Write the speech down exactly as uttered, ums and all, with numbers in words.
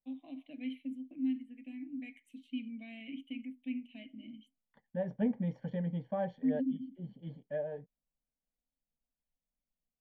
auch oft, aber ich versuche immer diese Gedanken wegzuschieben, weil ich denke, es bringt halt nichts. Nein, es bringt nichts, verstehe mich nicht falsch. Äh, Ich, Mhm. ich, ich, äh,